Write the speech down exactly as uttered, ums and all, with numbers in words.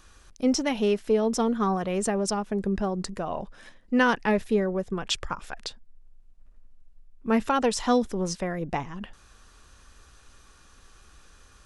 Into the hayfields on holidays I was often compelled to go, not, I fear, with much profit. My father's health was very bad.